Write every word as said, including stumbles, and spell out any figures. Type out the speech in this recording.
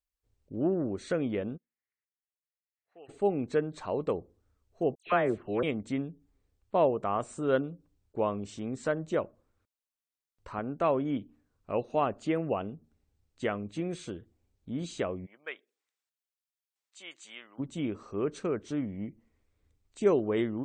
无武圣言，或奉真朝斗，或拜佛念经，报答师恩，广行三教，谈道义而化奸顽，讲经史以小愚昧，既及如济河彻之余，就为如